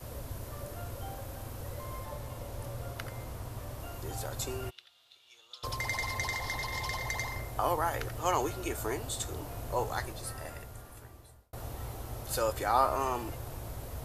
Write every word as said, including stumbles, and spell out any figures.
This our team. Alright, hold on, we can get friends too. Oh, I can just add friends. So if y'all um